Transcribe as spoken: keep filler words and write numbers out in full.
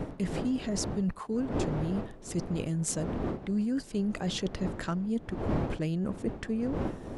"If he has been cool to me," Sydney answered, "do you think I should have come here to complain of it to you?"